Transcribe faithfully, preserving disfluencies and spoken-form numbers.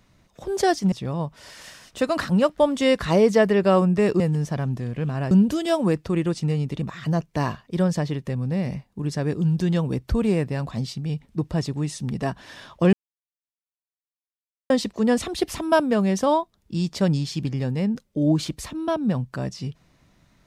혼자 지내죠. 최근 강력범죄 가해자들 가운데 은는 사람들을 말하는 은둔형 외톨이로 지낸 이들이 많았다. 이런 사실 때문에 우리 사회 은둔형 외톨이에 대한 관심이 높아지고 있습니다. 이천십구 년 삼십삼만 명에서 이천이십일 년엔 오십삼만 명까지